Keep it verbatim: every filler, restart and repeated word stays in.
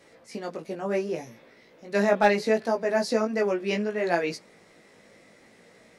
sino porque no veían. Entonces apareció esta operación devolviéndole la vista.